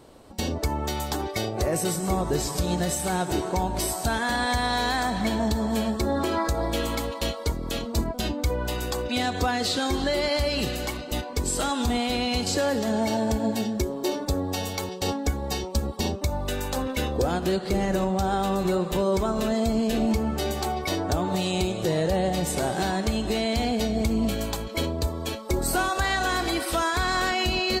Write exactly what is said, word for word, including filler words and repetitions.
Essas nordestinas sabem conquistar. Me apaixonei somente olhar. Quando eu quero algo eu vou além. Não me interessa a ninguém.